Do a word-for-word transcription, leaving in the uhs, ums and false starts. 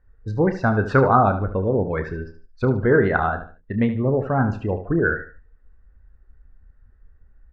His voice sounded so odd with the little voices, so very odd, it made little Franz feel queer.